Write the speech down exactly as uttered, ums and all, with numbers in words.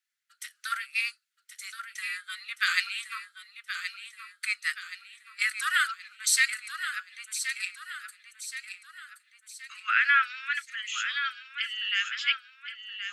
تقدري ايه تتغلبي عليها وتغلبي عليها وكده. يا ترى المشاكل اللي قابلتك ايه؟ هو انا عموما في الشغل المشاكل